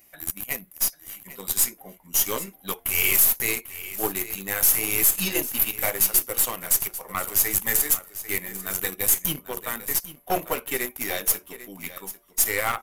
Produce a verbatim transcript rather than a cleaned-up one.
vigentes. Entonces, en conclusión, lo que este boletín hace es identificar esas personas que por más de seis meses tienen unas deudas importantes con cualquier entidad del sector público, sea